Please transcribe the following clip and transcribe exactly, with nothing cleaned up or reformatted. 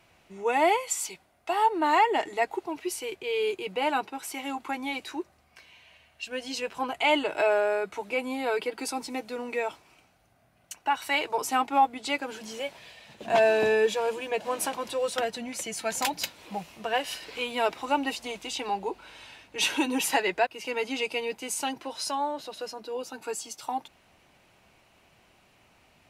Ouais, c'est pas mal. La coupe en plus est, est, est belle, un peu resserrée au poignet et tout. Je me dis je vais prendre elle euh, pour gagner euh, quelques centimètres de longueur. Parfait. Bon, c'est un peu hors budget comme je vous disais. Euh, J'aurais voulu mettre moins de cinquante euros sur la tenue, c'est soixante. Bon, bref. Et il y a un programme de fidélité chez Mango. Je ne le savais pas. Qu'est-ce qu'elle m'a dit? J'ai cagnoté cinq pour cent sur soixante euros, cinq fois six, trente.